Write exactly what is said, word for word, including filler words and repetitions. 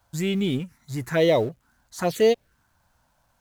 जिनि जिथाइयाव सासे